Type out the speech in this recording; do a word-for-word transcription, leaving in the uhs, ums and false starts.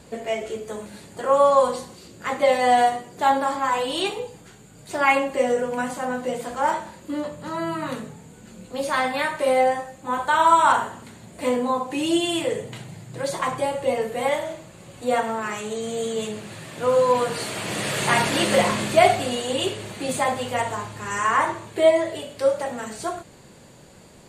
kayak gitu. Terus ada contoh lain selain bel rumah sama bel sekolah, hmm, misalnya bel motor, bel mobil, terus ada bel-bel yang lain. Terus tadi berarti jadi bisa dikatakan bel itu termasuk